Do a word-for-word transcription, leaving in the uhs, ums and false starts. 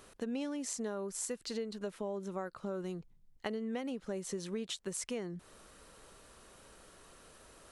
The mealy snow sifted into the folds of our clothing, and in many places reached the skin.